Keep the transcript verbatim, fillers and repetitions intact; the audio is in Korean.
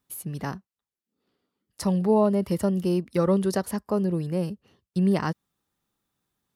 있습니다. 정보원의 대선 개입 여론조작 사건으로 인해 이미 아